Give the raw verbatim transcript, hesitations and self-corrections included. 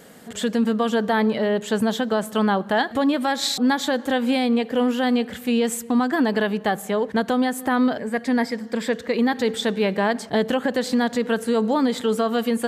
przy tym wyborze dań przez naszego astronautę, ponieważ nasze trawienie, krążenie krwi jest wspomagane grawitacją, natomiast tam zaczyna się to troszeczkę inaczej przebiegać, trochę też inaczej pracują błony śluzowe, więc